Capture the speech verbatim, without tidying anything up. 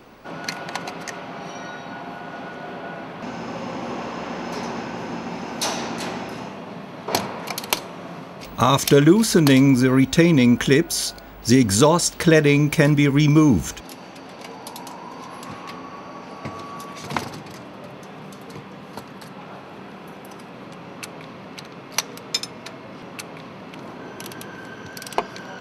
After loosening the retaining clips, the exhaust cladding can be removed.